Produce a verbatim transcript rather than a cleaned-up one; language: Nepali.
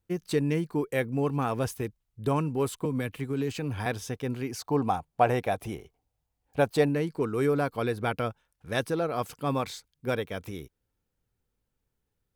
चेन्नईको एग्मोरमा अवस्थित डोन बोस्को म्याट्रिक्युलेसन हायर सेकेन्डरी स्कुलमा पढेका थिए र चेन्नईको लोयोला कलेजबाट ब्याचलर अफ कमर्स गरेका थिए।